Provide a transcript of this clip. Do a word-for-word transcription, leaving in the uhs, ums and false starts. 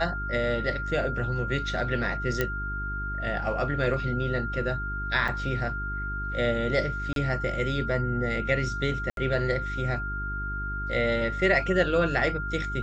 آه لعب فيها ابراهيموفيتش قبل ما اعتزل، آه او قبل ما يروح الميلان كده، قعد فيها. آه لعب فيها تقريبا جاريس بيل تقريبا لعب فيها. آه فرق كده اللي هو اللعيبه بتختفي